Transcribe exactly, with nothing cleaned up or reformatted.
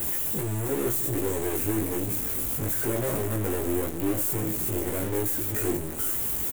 En menores y graves ritmos mezclaba una melodía dulce y grandes ritmos.